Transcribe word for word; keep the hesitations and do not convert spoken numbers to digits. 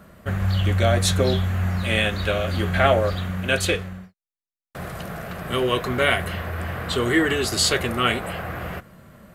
your guide scope, and uh, your power, and that's it. Well, welcome back. So here it is, the second night.